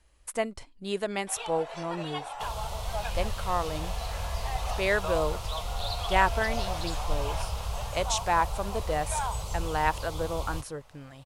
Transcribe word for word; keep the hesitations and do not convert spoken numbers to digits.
instant, neither man spoke nor moved. Then Carling, spare-built, dapper in evening clothes, edged back from the desk and laughed a little uncertainly.